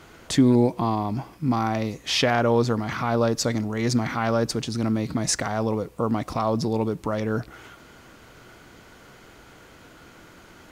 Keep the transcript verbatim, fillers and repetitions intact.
to um, my shadows or my highlights, so I can raise my highlights, which is going to make my sky a little bit, or my clouds a little bit brighter.